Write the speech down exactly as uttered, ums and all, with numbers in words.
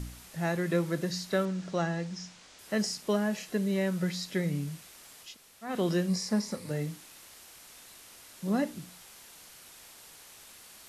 pattered over the stone flags, and splashed in the amber stream. She rattled incessantly. What